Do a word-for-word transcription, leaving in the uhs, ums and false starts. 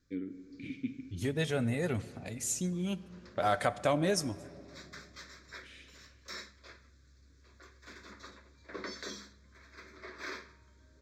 Rio de Janeiro? Aí sim, hein? A capital mesmo?